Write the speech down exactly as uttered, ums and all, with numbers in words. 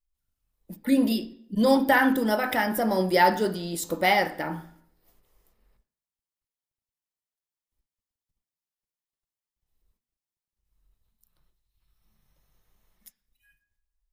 Quindi non tanto una vacanza, ma un viaggio di scoperta.